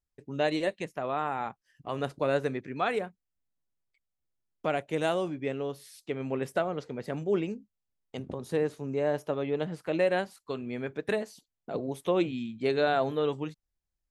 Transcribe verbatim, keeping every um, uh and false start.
secundaria que estaba a, a unas cuadras de mi primaria. ¿Para qué lado vivían los que me molestaban, los que me hacían bullying? Entonces, un día estaba yo en las escaleras con mi M P tres, a gusto, y llega uno de los bullies